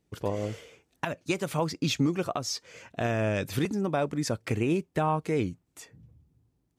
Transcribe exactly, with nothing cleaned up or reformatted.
Aber jedenfalls ist möglich, als äh, der Friedensnobelpreis an Greta geht.